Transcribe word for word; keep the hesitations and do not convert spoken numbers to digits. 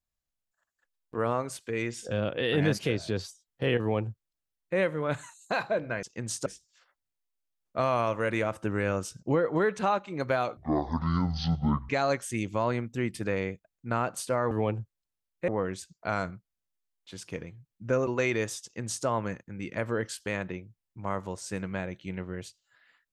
Wrong space. Uh, in franchise. This case, just hey everyone. Hey everyone. Nice. Insta. Oh, already off the rails. We're we're talking about Guardians of the Galaxy Volume Three today, not Star Wars. Wars. Um, just kidding. The latest installment in the ever expanding Marvel Cinematic Universe.